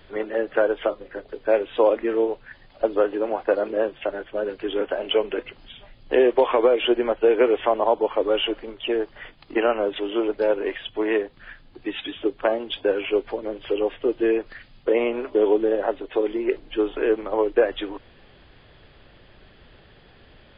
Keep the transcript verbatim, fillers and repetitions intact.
این طرح طرح سوالی رو از وزیر محترم صنعت معدن تجارت انجام دادیم. با خبر شدیم، از طریق رسانه ها با خبر شدیم که ایران از حضور در اکسپو بیست بیست و پنج در ژاپن انصراف داده و این به قول حضرت علی جزء موارد عجیب بود.